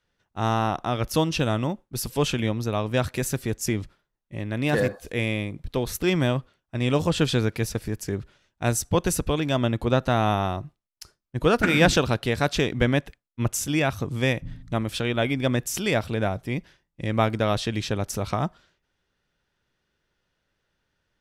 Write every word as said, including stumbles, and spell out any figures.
הרצון שלנו, בסופו של יום, זה להרוויח כסף יציב. נניח את, בתור סטרימר, אני לא חושב שזה כסף יציב. אז פה תספר לי גם נקודת ה... נקודת הראייה שלך, כאחד שבאמת מצליח, וגם אפשרי להגיד, גם הצליח לדעתי, בהגדרה שלי של הצלחה.